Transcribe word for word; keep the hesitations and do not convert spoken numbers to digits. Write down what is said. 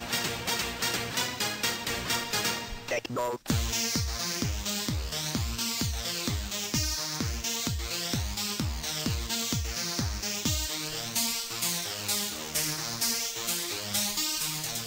Techno.